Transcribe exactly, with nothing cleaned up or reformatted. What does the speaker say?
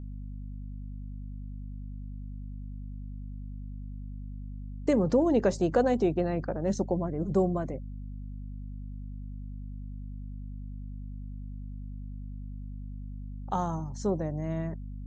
でもどうにかして行かないといけないからね、そこまで、うどんまで。ああ、そうだよね。